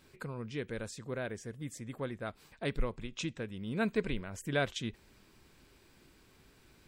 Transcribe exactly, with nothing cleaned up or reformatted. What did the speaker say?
tecnologie per assicurare servizi di qualità ai propri cittadini. In anteprima, a stilarci